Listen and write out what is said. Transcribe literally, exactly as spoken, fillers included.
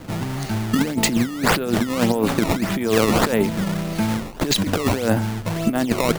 We're going to use those normals if we feel they're safe. Just because a manufacturer